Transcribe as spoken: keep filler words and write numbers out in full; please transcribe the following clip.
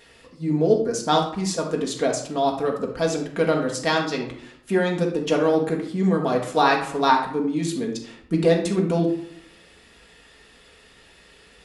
Eumolpus, mouthpiece of the distressed and author of the present good understanding, fearing that the general good humor might flag for lack of amusement, began to indulge